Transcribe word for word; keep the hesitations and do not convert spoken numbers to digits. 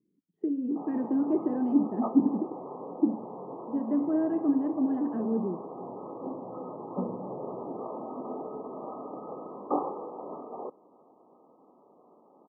Sí, pero tengo que ser honesta. Yo te puedo recomendar cómo las hago yo.